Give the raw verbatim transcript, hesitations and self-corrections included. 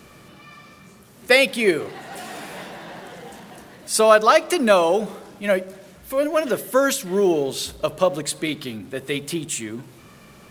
Thank you. So I'd like to know, you know, for one of the first rules of public speaking that they teach you